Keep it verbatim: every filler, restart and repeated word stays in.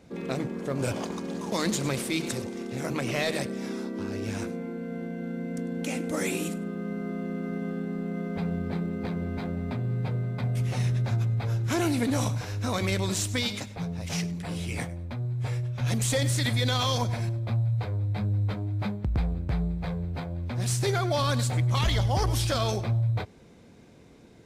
Um, from the horns of my feet and on my head, I, I, uh, can't breathe. I don't even know how I'm able to speak. I shouldn't be here. I'm sensitive, you know. Last thing I want is to be part of your horrible show.